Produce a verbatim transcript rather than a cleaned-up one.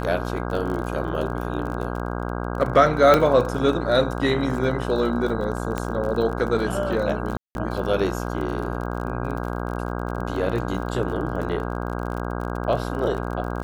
Gerçekten mükemmel bir filmdi. Ben galiba hatırladım. Endgame'i izlemiş olabilirim en son sinemada. O kadar eski ha, yani. O kadar eski. Hı-hı. Bir ara git canım. Hani aslında